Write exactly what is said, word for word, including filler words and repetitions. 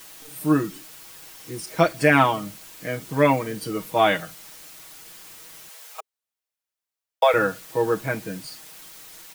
fruit is cut down and thrown into the fire. Water for repentance.